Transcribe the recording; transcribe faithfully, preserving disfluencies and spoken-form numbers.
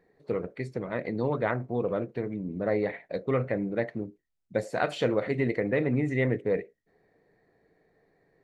لو ركزت معاه ان هو جعان كوره بقاله كتير مريح، كولر كان راكنه، بس قفشه الوحيد اللي كان دايما ينزل يعمل فارق.